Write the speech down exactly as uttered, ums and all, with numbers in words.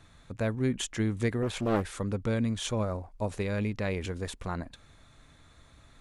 but their roots drew vigorous life from the burning soil of the early days of this planet.